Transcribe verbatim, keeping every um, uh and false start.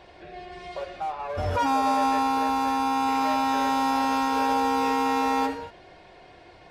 Patna Howrah